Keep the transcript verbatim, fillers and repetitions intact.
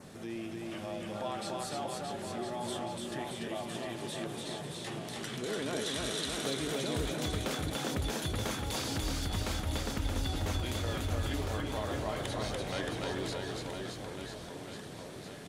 The, uh, the box itself, you're also taking it off the table. Very nice. Very nice. Thank you. Thank you. These are unicorn product, right?